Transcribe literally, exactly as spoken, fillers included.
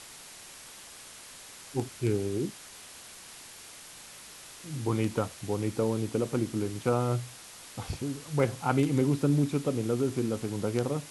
Ok. Bonita, bonita, bonita la película. Hay mucha... Bueno, a mí me gustan mucho también las de la Segunda Guerra.